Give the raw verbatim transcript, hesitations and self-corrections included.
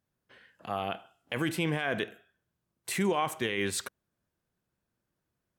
Uh, every team had two off days